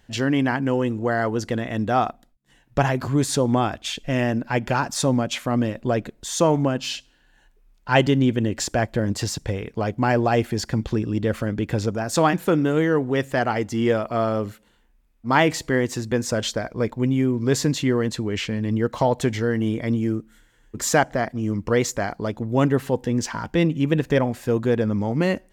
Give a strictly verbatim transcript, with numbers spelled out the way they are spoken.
journey, not knowing where I was going to end up. But I grew so much and I got so much from it, like so much I didn't even expect or anticipate. Like my life is completely different because of that. So I'm familiar with that idea of my experience has been such that like when you listen to your intuition and you're called to journey and you accept that and you embrace that, like wonderful things happen, even if they don't feel good in the moment.